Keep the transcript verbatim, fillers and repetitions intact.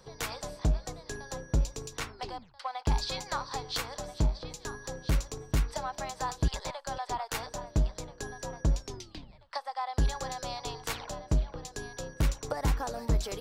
Wanna catch it, not her chips. Tell my friends I'll see a little girl, I gotta dip. Cause I got a meeting with a man named Tim, but I call him Richard.